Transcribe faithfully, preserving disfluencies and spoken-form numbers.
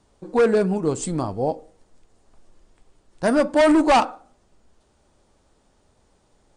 ကွယ်လွဲမှုတော့ရှိမှာပေါ့ဒါပေမဲ့ပေါလုက